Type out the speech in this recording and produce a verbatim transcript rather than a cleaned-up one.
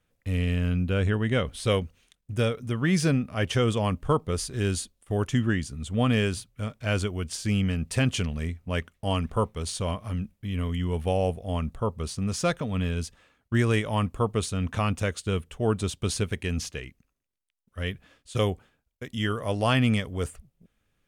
And uh, here we go. So the the reason I chose On Purpose is for two reasons. One is, uh, as it would seem, intentionally, like on purpose. So I'm, you know, you evolve on purpose. And the second one is really on purpose in context of towards a specific end state, right? So you're aligning it with